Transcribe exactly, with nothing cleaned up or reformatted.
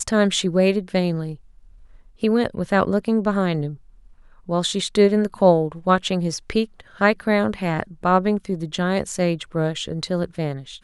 time she waited vainly. He went without looking behind him, while she stood in the cold, watching his peaked, high-crowned hat bobbing through the giant sagebrush until it vanished.